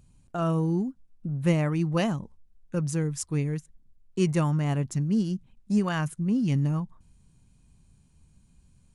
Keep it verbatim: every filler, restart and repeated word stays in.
"Oh, very well," observed Squares. "It don't matter to me. You ask me, you know."